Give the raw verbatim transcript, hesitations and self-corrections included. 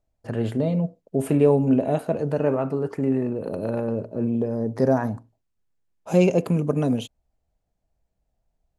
الرجلين، وفي اليوم الآخر أدرب عضلة ال- آه، الذراعين. هاي أكمل برنامج.